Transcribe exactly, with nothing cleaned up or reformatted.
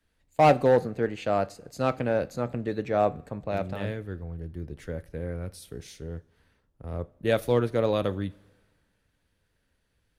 five goals and thirty shots. It's not gonna it's not gonna do the job come playoff time. Never going to do the trick there. That's for sure. Uh, yeah, Florida's got a lot of re.